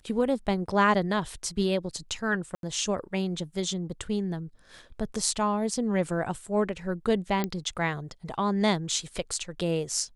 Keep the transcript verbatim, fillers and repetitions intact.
He would have been glad enough to be able to turn from the short range of vision between them, but the stars and river afforded her good vantage ground, and on them she fixed her gaze.